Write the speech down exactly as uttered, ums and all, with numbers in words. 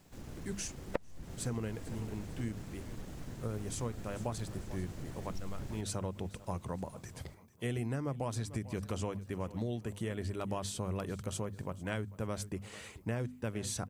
Yksi semmoinen niin tyyppi ja soittaja- ja basistityyppi ovat nämä niin sanotut akrobaatit. Eli nämä basistit, jotka soittivat multikielisillä bassoilla, jotka soittivat näyttävästi, näyttävissä